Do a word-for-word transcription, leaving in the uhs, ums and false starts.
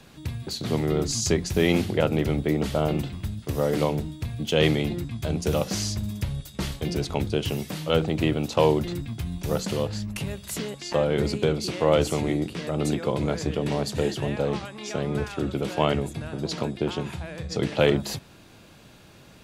This was when we were sixteen. We hadn't even been a band for very long. Jamie entered us into this competition. I don't think he even told the rest of us. So it was a bit of a surprise when we randomly got a message on MySpace one day saying we were through to the final of this competition. So we played